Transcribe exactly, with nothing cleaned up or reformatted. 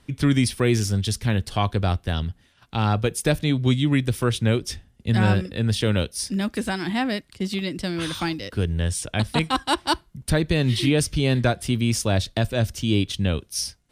through these phrases and just kind of talk about them. Uh, but Stephanie, will you read the first note in the um, in the show notes? No, because I don't have it because you didn't tell me where to find it. Goodness. I think type in gspn.tv slash FFTH notes.